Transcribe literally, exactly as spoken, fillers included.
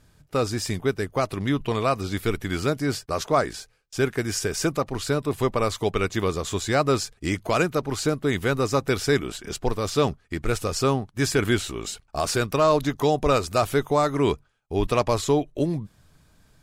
e cinquenta e quatro mil toneladas de fertilizantes, das quais cerca de sessenta por cento foi para as cooperativas associadas e quarenta por cento em vendas a terceiros, exportação e prestação de serviços. A central de compras da FECOAGRO ultrapassou um